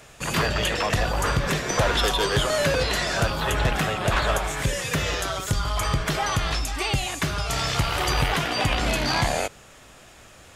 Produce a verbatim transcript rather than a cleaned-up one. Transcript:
Transmission one ten one. Got a two two visual. Got two ten clean left side.